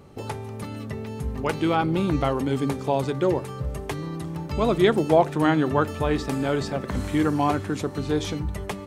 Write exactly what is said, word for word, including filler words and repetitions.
What do I mean by removing the closet door? Well, have you ever walked around your workplace and noticed how the computer monitors are positioned?